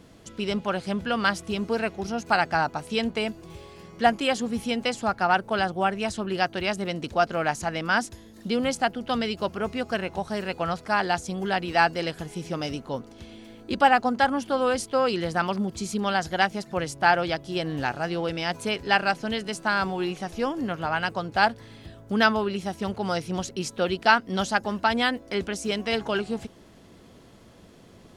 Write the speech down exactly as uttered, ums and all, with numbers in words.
Piden, por ejemplo, más tiempo y recursos para cada paciente, plantillas suficientes o acabar con las guardias obligatorias de veinticuatro horas, además de un estatuto médico propio que recoja y reconozca la singularidad del ejercicio médico. Y para contarnos todo esto, y les damos muchísimo las gracias por estar hoy aquí en la Radio U M H, las razones de esta movilización nos la van a contar, una movilización, como decimos, histórica. Nos acompañan el presidente del Colegio